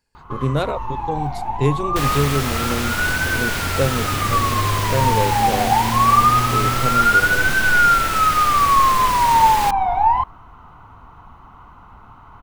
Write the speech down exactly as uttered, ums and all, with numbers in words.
우리나라 보통 대중들이 즐겨 먹는 그런 식당이 식당이랄까 그 하는 거는